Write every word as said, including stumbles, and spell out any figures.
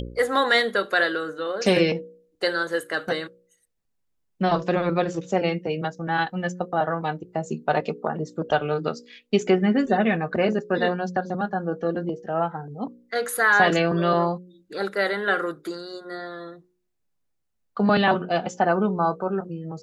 Es momento para los dos de Sí, que nos escapemos. no, pero me parece excelente y más una, una escapada romántica así para que puedan disfrutar los dos. Y es que es necesario, ¿no crees? Después de uno estarse matando todos los días trabajando, sale Exacto. uno Y al caer en la rutina. como el, abru- estar abrumado por lo mismo.